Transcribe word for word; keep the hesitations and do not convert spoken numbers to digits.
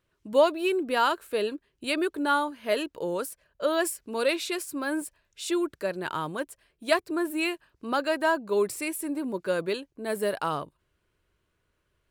بوبی یِنۍ بیٛاکھ فِلم ییٚمیُک ناو ہیلپ اوس ٲس موریشیَس منٛز شوٹ کرنہٕ آمٕژ یَتھ منٛز یہِ مگدھا گوڈسے سنٛدِ مُقٲبلٕ نظر آو۔